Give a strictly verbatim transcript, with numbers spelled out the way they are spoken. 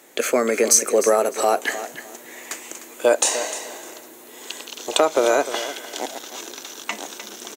deform against the glabrata pot. But on top of that,